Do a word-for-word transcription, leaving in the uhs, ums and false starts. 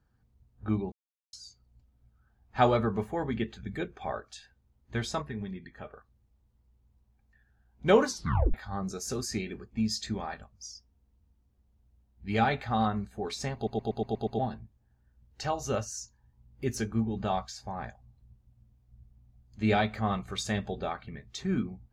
Google. However, before we get to the good part, there's something we need to cover. Notice the icons associated with these two items. The icon for sample one tells us it's a Google Docs file. The icon for sample document two